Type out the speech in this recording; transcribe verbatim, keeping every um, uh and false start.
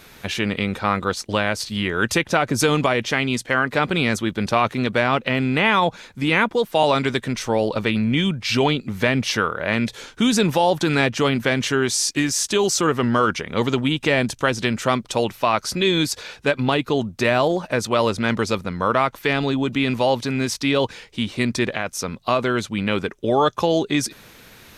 in Congress last year. TikTok is owned by a Chinese parent company, as we've been talking about, and now the app will fall under the control of a new joint venture. And who's involved in that joint venture is still sort of emerging. Over the weekend, President Trump told Fox News that Michael Dell, as well as members of the Murdoch family, would be involved in this deal. He hinted at some others. We know that Oracle is